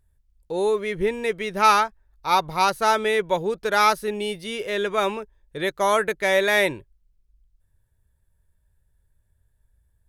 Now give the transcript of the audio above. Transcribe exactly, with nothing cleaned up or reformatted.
ओ विभिन्न विधा आ भाषामे बहुत रास निजी एल्बम रेकॉर्ड कयलनि।